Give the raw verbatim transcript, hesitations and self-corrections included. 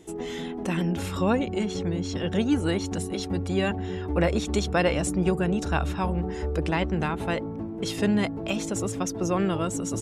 Dann freue ich mich riesig, dass ich mit dir oder ich dich bei der ersten Yoga Nidra Erfahrung begleiten darf, weil ich finde echt, das ist was Besonderes. Es ist